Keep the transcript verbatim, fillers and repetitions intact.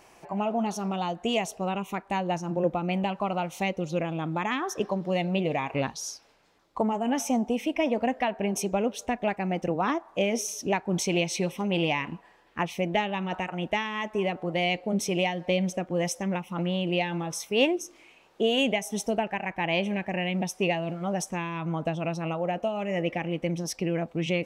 com algunes malalties poden afectar el desenvolupament del cor del fetus durant l'embaràs i com podem millorar-les. Com a dona científica, jo crec que el principal obstacle que m'he trobat és la conciliació familiar. El fet de la maternitat i de poder conciliar el temps, de poder estar amb la família, amb els fills, i després tot el que requereix una carrera investigadora, d'estar moltes hores al laboratori, dedicar-li temps a escriure projectes,